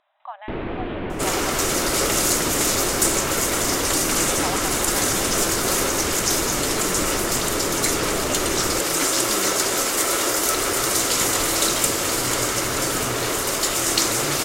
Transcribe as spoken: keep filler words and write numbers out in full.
ก่อนหน้านี้ก็มี